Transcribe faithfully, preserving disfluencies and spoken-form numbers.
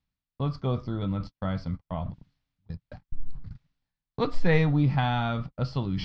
Let's go through and let's try some problems with that. Let's say we have a solution